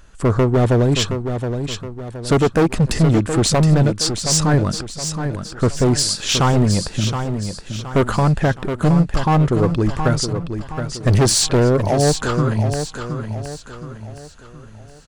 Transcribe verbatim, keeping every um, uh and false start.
for her revelation, for her revelation, so that they continued for some minutes silent, silent, her face shining at him, her contact imponderably present, and his stare all kind.